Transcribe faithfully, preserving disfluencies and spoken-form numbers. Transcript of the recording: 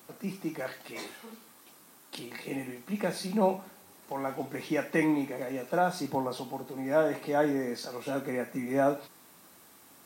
artísticas que, que el género implica, sino por la complejidad técnica que hay atrás y por las oportunidades que hay de desarrollar creatividad